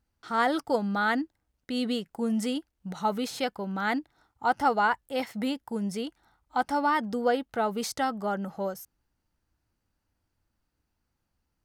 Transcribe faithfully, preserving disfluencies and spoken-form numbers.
हालको मान, पिभी कुञ्जी, भविष्यको मान, अथवा एफभी कुञ्जी, अथवा दुवै प्रविष्ट गर्नुहोस्।